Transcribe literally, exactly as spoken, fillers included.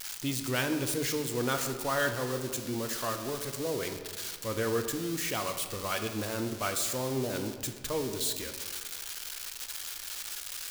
These grand officials were not required, however, to do much hard work at rowing, for there were two shallops provided, manned by strong men, to tow the skiff.